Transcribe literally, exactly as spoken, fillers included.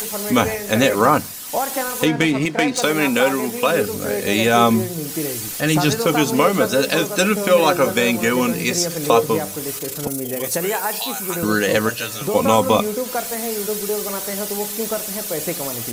mate, and that run. He beat he beat so many notable players, mate. He um and he just took his moments. It, it didn't feel like a Van Gogh-esque type of averages and whatnot, but